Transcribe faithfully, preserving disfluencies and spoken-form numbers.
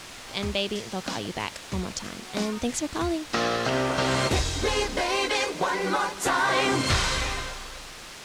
And baby, they'll call you back one more time. And thanks for calling. Hit me, baby, one more time.